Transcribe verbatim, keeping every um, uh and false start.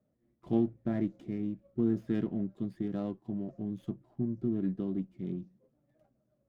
Cold Patty Cake puede ser un considerado como un subconjunto del Dolly Cake.